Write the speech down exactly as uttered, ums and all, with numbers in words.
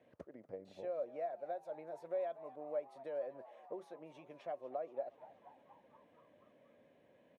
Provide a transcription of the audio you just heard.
pretty painful. Sure, yeah, but that's, I mean, that's a very admirable way to do it, and also it means you can travel light. You don't have